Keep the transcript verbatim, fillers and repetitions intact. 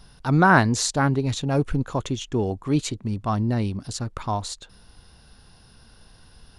A man standing at an open cottage door greeted me by name as I passed.